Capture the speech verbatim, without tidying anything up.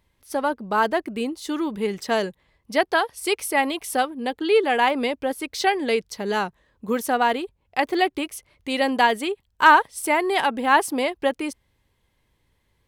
सभक बादक दिन शुरू भेल छल, जतय सिख सैनिकसभ नकली लड़ाईमे प्रशिक्षण लैत छलाह, घुड़सवारी, एथलेटिक्स, तीरन्दाजी आ सैन्य अभ्यास मे प्रति